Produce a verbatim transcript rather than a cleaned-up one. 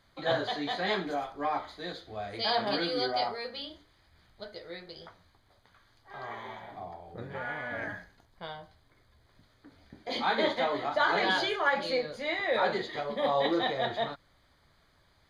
He does. See, Sam rocks this way. Sam, can Ruby you look rock. at Ruby? Look at Ruby. Oh. Huh? I just told her. I think she likes cute. it too. I just told her, oh, look at her.